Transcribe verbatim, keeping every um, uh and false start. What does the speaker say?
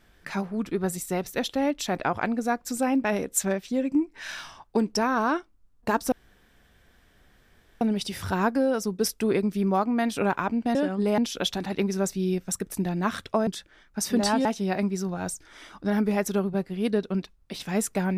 Kahoot über sich selbst erstellt, scheint auch angesagt zu sein bei Zwölfjährigen. Und da gab es nämlich die Frage, so bist du irgendwie Morgenmensch oder Abendmensch? Ja. Lernst, stand halt irgendwie sowas wie, was gibt's denn da, Nacht und was für ein ja. Tier? Ja, irgendwie sowas. Und dann haben wir halt so darüber geredet und ich weiß gar nicht,